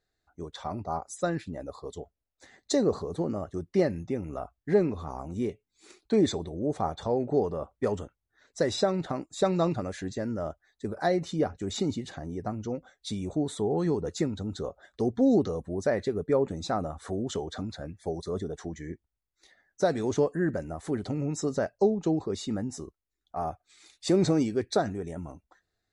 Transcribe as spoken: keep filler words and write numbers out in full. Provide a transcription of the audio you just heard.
有长达三十年的合作。这个合作呢，就奠定了任何行业对手都无法超过的标准。在相长相当长的时间呢，这个 I T 啊，就是信息产业当中，几乎所有的竞争者都不得不在这个标准下呢俯首称臣，否则就得出局。再比如说日本呢，富士通公司在欧洲和西门子啊形成一个战略联盟，